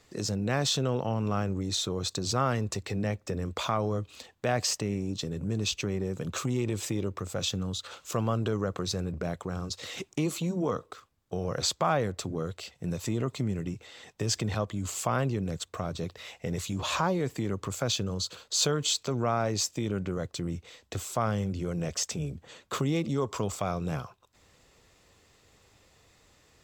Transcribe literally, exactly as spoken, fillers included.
is a national online resource designed to connect and empower backstage and administrative and creative theater professionals from underrepresented backgrounds. If you work or aspire to work in the theater community, this can help you find your next project. And if you hire theater professionals, search the Rise Theater Directory to find your next team. Create your profile now.